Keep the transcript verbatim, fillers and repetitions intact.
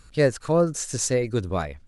Yeah, it's called To Say Goodbye.